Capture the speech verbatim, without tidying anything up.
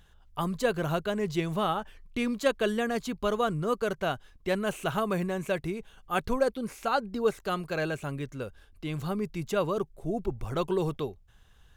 आमच्या ग्राहकाने जेव्हा टीमच्या कल्याणाची पर्वा न करता त्यांना सहा महिन्यांसाठी आठवड्यातून सात दिवस काम करायला सांगितलं तेव्हा मी तिच्यावर खूप भडकलो होतो.